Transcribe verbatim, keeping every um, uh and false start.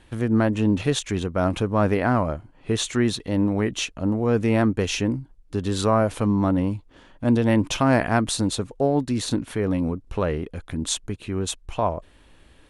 have imagined histories about her by the hour, histories in which unworthy ambition, the desire for money, and an entire absence of all decent feeling would play a conspicuous part.